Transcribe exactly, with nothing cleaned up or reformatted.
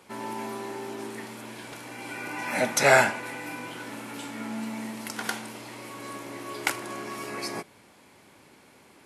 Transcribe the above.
But, uh,